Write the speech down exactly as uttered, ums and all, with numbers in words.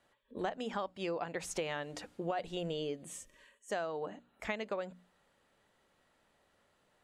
let me help you understand what he needs. So kind of going